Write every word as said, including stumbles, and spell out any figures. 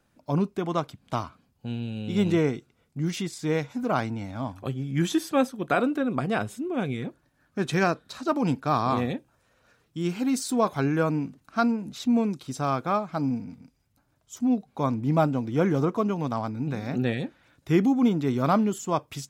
어느 때보다 깊다. 음. 이게 이제 뉴시스의 헤드라인이에요. 어, 이 뉴시스만 쓰고 다른 데는 많이 안 쓴 모양이에요? 제가 찾아보니까 예. 이 해리스와 관련한 신문 기사가 한 이십 건 미만 정도, 십팔 건 정도 나왔는데 네. 대부분이 이제 연합뉴스와 비슷,